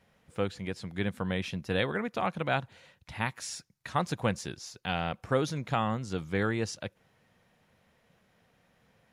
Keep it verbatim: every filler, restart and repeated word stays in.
folks can get some good information today. We're going to be talking about tax consequences, uh, pros and cons of various